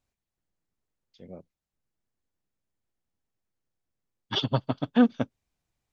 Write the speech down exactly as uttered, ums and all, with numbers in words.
제가